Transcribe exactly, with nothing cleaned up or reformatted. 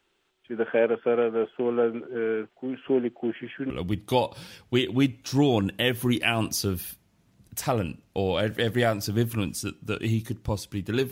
چې د خیر سره د سولې کوششونه. We've got we we've drawn every ounce of talent or every ounce of influence that, that he could possibly deliver.